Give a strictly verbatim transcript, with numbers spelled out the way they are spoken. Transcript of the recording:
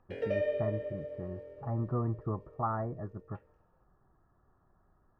these sentences I'm going to apply as a professor.